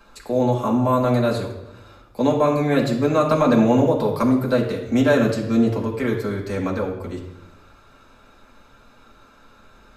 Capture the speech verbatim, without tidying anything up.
思考のハンマー投げラジオ。この番組は自分の頭で物事を噛み砕いて未来の自分に届けるというテーマでお送り。